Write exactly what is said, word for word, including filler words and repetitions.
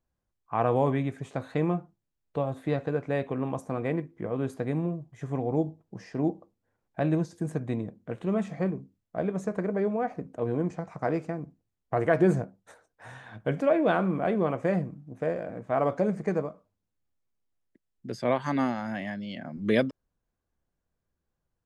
عرباوي بيجي يفرش لك خيمة، تقعد فيها كده تلاقي كلهم أصلا أجانب يقعدوا يستجموا يشوفوا الغروب والشروق. قال لي بص تنسى الدنيا، قلت له ماشي حلو. قال لي بس هي تجربة يوم واحد أو يومين، مش هضحك عليك يعني، بعد كده هتزهق. قلت له أيوه يا عم، أيوه أنا فاهم فا... فأنا بتكلم في كده بقى. بصراحة أنا يعني بجد